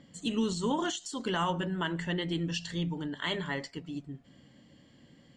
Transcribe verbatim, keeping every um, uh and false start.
Illusorisch zu glauben, man könne den Bestrebungen Einhalt gebieten.